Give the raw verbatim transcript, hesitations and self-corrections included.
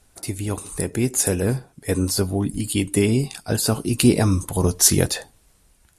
Aktivierung der B-Zelle werden sowohl IgD als auch IgM produziert.